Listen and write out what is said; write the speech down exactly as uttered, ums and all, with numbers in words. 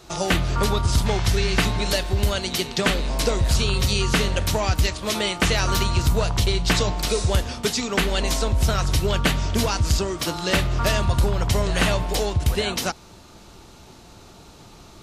And what the smoke clears, you be left with one and you don't. Thirteen years in the projects, my mentality is what, kid? You talk a good one, but you don't want it. Sometimes I wonder, do I deserve to live? Or am I gonna burn to hell for all the things I